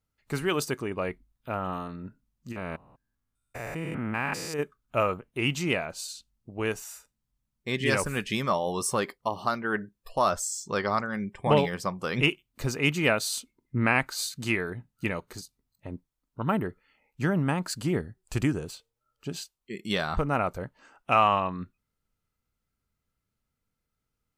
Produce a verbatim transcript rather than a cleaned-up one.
because realistically, like, um, yeah, a mass of A G S with A G S you know, into Gmail was like a hundred plus, like one hundred twenty well, or something. Because A G S max gear, you know, because and reminder, you're in max gear to do this. Just yeah, putting that out there. Um,